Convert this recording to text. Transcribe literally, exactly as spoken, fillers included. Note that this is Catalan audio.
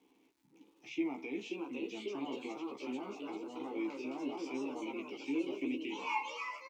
Així mateix, mitjançant el pla especial es va realitzar la seva delimitació definitiva.